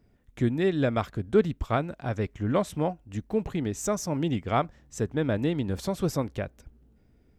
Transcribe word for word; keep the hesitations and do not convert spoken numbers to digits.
que naît la marque Doliprane avec le lancement du comprimé cinq cents milligrammes cette même année mille neuf cent soixante-quatre.